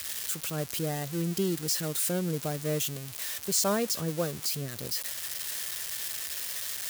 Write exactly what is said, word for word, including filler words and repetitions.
replied Pierre, who indeed was held firmly by Virginie. "Besides, I won't," he added.